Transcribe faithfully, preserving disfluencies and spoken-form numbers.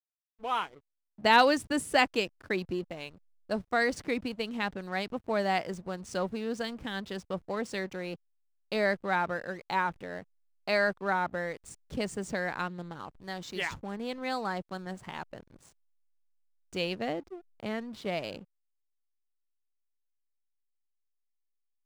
Why? That was the second creepy thing. The first creepy thing happened right before that is when Sophie was unconscious before surgery. Eric Robert, or after, Eric Roberts kisses her on the mouth. Now, she's yeah. twenty in real life when this happens. David and Jay.